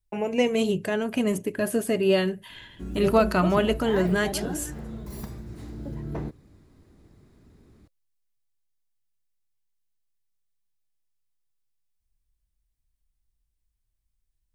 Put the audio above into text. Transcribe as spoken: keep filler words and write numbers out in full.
Guacamole mexicano, que en este caso serían el guacamole con los nachos.